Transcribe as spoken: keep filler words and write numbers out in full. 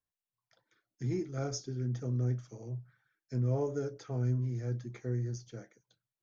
The heat lasted until nightfall, and all that time he had to carry his jacket.